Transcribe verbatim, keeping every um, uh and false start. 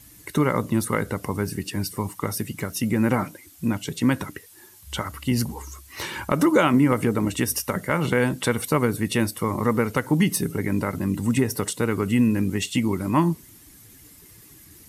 która odniosła etapowe zwycięstwo w klasyfikacji generalnej na trzecim etapie. Czapki z głów. A druga miła wiadomość jest taka, że czerwcowe zwycięstwo Roberta Kubicy w legendarnym dwudziestoczterogodzinnym wyścigu Le Mans